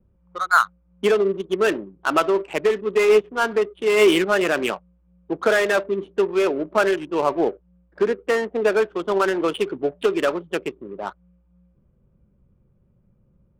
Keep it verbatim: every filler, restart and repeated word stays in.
그러나 이런 움직임은 아마도 개별 부대의 순환 배치의 일환이라며 우크라이나 군 지도부의 오판을 유도하고 그릇된 생각을 조성하는 것이 그 목적이라고 지적했습니다.